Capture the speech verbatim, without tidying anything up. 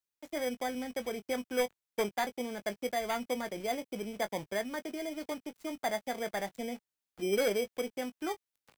eventualmente, por ejemplo, contar con una tarjeta de banco materiales que permita comprar materiales de construcción para hacer reparaciones leves, por ejemplo,